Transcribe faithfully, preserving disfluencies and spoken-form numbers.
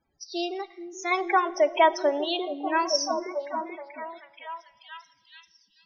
Chine, cinquante-quatre mille neuf cents.